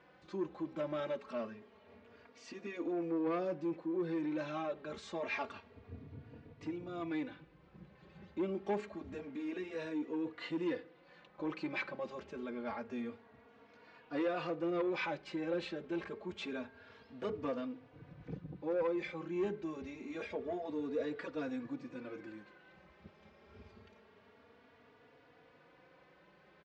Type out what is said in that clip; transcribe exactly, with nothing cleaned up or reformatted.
dastuurku damaanad qaaday sidii uu muwaadinku u heli lahaa garsoor xaqa tilmaamayna in qofku dambiile yahay oo keliya kolkii maxkamad horteed lagaga cadeeyo ayaa haddana waxaa jeerasha dalka ku jira dad badan oo ay xorriyadoodii iyo xuquuqdoodii ay ka qaadeen guddida nabadgelyada